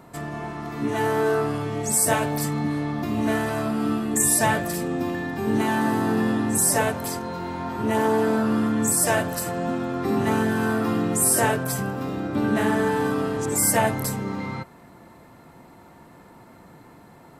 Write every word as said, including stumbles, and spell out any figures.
Nam Sat, Nam Sat, Nam Sat, Nam Sat, Nam Sat, Nam Sat.